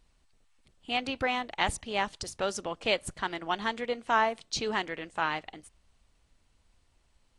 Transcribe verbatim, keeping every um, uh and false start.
Handy brand S P F disposable kits come in one hundred five, two hundred five, and